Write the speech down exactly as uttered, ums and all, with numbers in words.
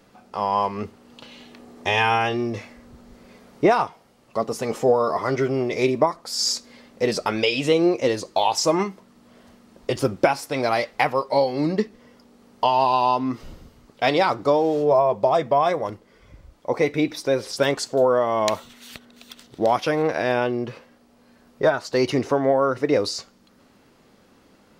Um, and yeah, got this thing for one hundred eighty bucks. It is amazing. It is awesome. It's the best thing that I ever owned. Um, and yeah, go uh, buy, buy one. Okay, peeps, this, thanks for uh, watching, and yeah, stay tuned for more videos.